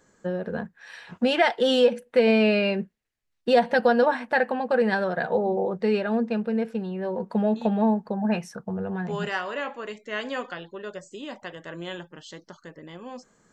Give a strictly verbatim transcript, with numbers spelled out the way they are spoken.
de verdad. Mira, y este, ¿y hasta cuándo vas a estar como coordinadora? ¿O te dieron un tiempo indefinido? ¿Cómo, Y cómo, cómo es eso? ¿Cómo lo por manejas? ahora, por este año, calculo que sí, hasta que terminen los proyectos que tenemos.